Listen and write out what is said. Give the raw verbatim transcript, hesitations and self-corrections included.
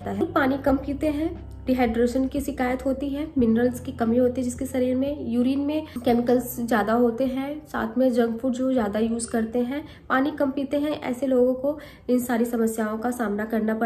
है। पानी कम पीते हैं, डिहाइड्रेशन की शिकायत होती है, मिनरल्स की कमी होती है जिसके शरीर में, यूरिन में केमिकल्स ज़्यादा होते हैं, साथ में जंक फूड जो ज़्यादा यूज़ करते हैं, पानी कम पीते हैं, ऐसे लोगों को इन सारी समस्याओं का सामना करना पड़ता है।